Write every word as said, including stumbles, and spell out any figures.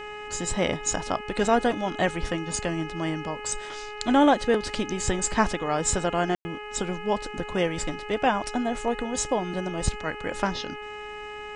boxes here set up, because I don't want everything just going into my inbox, and I like to be able to keep these things categorised so that I know sort of what the query is going to be about, and therefore I can respond in the most appropriate fashion.